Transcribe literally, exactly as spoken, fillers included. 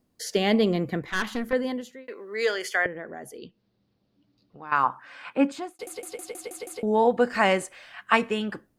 standing and compassion for the industry really started at Resy. Wow. It's just it's, it's, it's, it's cool because I think